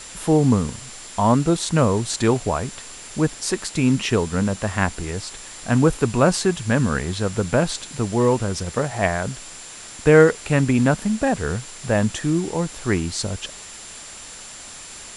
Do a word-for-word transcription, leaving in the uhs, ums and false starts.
Full moon. On the snow still white, with sixteen children at the happiest, and with the blessed memories of the best the world has ever had, there can be nothing better than two or three such